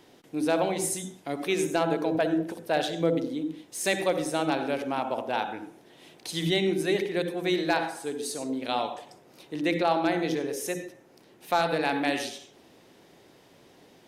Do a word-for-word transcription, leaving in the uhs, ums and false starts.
Nous avons ici un président de compagnie de courtage immobilier s'improvisant dans le logement abordable, qui vient nous dire qu'il a trouvé la solution miracle. Il déclare même, et je le cite, « faire de la magie ».